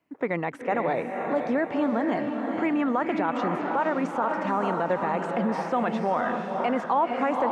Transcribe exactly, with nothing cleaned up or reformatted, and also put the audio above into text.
For your next getaway, like European linen, premium luggage options, buttery soft Italian leather bags, and so much more. And it's all priced at